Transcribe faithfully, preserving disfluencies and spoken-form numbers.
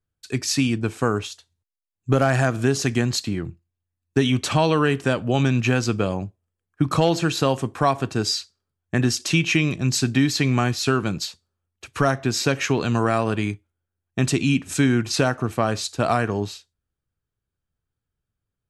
exceed the first. But I have this against you, that you tolerate that woman Jezebel, who calls herself a prophetess and is teaching and seducing my servants to practice sexual immorality and to eat food sacrificed to idols.